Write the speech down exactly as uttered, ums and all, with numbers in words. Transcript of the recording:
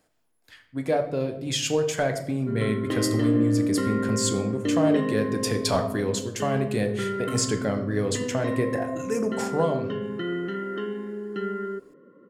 We got the these short tracks being made because the way music is being consumed. We're trying to get the TikTok reels. We're trying to get the Instagram reels. We're trying to get that little crumb